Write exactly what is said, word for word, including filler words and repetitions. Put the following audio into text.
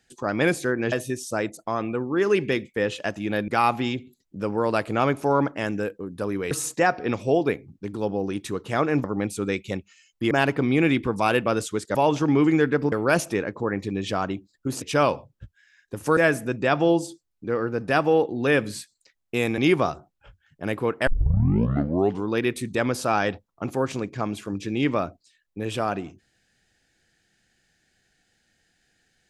prime minister and has his sights on the really big fish at the United Gavi, the World Economic Forum, and the W H O. Step in holding the global elite to account in government so they can be diplomatic immunity provided by the Swiss government involves removing their diplomat arrested, according to Nejati, who said, "Show the first says the devil's or the devil lives in Geneva," and I quote, "Every world related to democide unfortunately comes from Geneva." Nejati.